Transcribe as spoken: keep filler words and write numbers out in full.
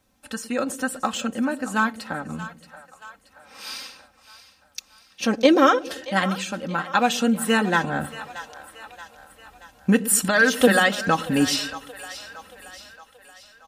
dass wir uns das auch schon immer gesagt haben. Schon immer? Ja, nicht schon immer, aber schon sehr lange. Mit zwölf vielleicht noch nicht.